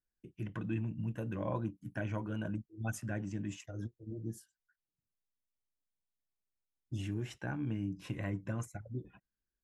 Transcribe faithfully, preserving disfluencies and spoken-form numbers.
Ele produz mu- muita droga e, e tá jogando ali em uma cidadezinha dos Estados Unidos. Justamente. É, então, sabe?